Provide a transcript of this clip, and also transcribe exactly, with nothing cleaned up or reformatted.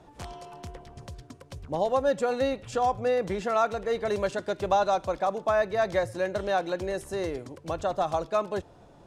महोबा में jewellery shop में भीषण आग लग गई। कड़ी मशक्कत के बाद आग पर काबू पाया गया। गैस सिलेंडर में आग लगने से मचा था हड़कंप।